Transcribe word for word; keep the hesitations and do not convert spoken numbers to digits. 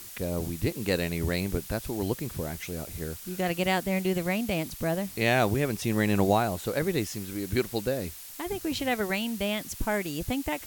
Uh, we didn't get any rain, but that's what we're looking for actually out here. You got to get out there and do the rain dance, brother. Yeah, we haven't seen rain in a while, so every day seems to be a beautiful day. I think we should have a rain dance party. You think that